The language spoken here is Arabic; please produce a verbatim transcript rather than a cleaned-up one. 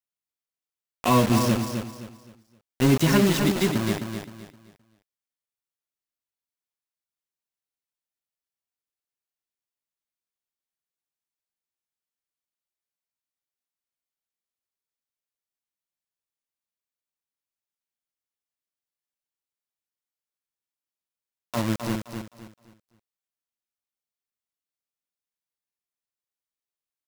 اه بالظبط. هي دي حاجة مش بإيدنا يعني. اه بالظبط.